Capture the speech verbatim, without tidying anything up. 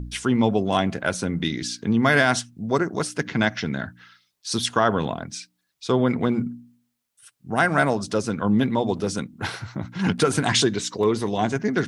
free mobile line to S M Bs. And you might ask, what what's the connection there? Subscriber lines. So when when Ryan Reynolds doesn't, or Mint Mobile doesn't doesn't actually disclose their lines, I think there's